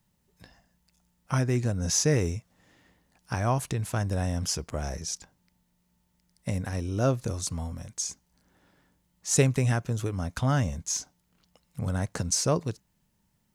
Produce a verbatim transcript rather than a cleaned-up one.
are they going to say? I often find that I am surprised. And I love those moments. Same thing happens with my clients. When I consult with